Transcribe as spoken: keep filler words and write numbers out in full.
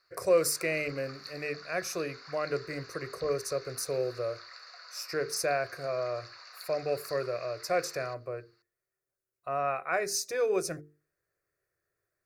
close game, and, and it actually wound up being pretty close up until the strip sack uh, fumble for the uh, touchdown. But uh, I still was impressed